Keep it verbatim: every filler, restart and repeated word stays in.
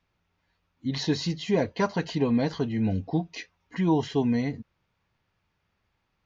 Il se situe à quatre kilomètres du mont Cook, plus haut sommet.